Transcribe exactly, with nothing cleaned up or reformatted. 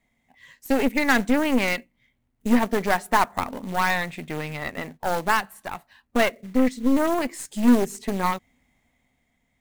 So if you're not doing it, you have to address that problem. Why aren't you doing it? And all that stuff. But there's no excuse to not